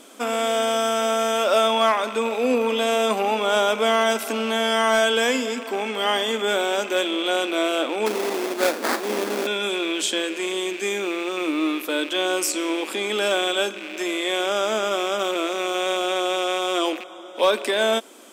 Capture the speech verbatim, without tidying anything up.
وعد أولاهما بعثنا عليكم عبادا لنا أولي بأس شديد فجاسوا خلال الديار وكان